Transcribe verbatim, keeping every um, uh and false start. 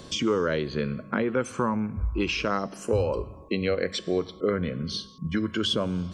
issue arising either from a sharp fall in your export earnings due to some